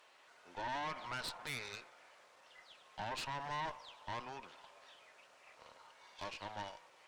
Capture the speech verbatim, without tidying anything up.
God must be asama anur, asama